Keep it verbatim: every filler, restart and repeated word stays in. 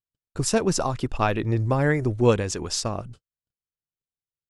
Cosette was occupied in admiring the wood as it was sawed.